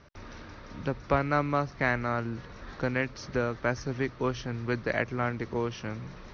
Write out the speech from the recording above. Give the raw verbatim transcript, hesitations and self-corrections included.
The Panama Canal connects the Pacific Ocean with the Atlantic Ocean.